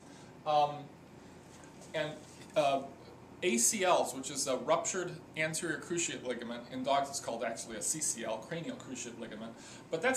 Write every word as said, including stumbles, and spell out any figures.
Um, and uh, A C Ls, which is a ruptured anterior cruciate ligament, in dogs it's called actually a C C L, cranial cruciate ligament, but that's